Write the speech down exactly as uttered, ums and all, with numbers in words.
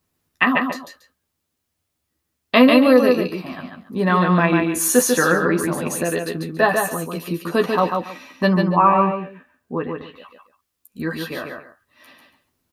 out. Anywhere that you can. You know, and my sister recently said it to me best, like, if you could help, then why wouldn't you? You're here.